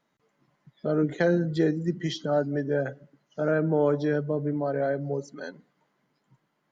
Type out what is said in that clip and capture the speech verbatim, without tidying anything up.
کارکرد جدیدی پیشنهاد میده برای مواجهه با بیماریهای مزمن.